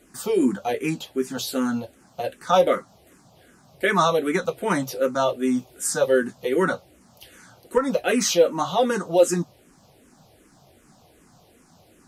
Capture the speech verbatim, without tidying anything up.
food I ate with your son at Khaybar. Okay, Muhammad, we get the point about the severed aorta. According to Aisha, Muhammad was in